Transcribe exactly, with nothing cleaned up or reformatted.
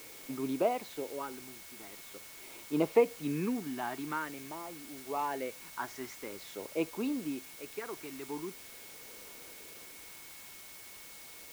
l'universo o al multiverso. In effetti nulla rimane mai uguale a se stesso, e quindi è chiaro che l'evoluzione